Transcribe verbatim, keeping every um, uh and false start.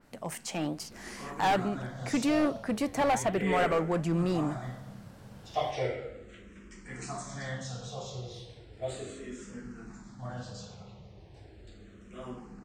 of change. Um, could you could you tell us a bit more about what you mean? Structure. Was ist die Frage?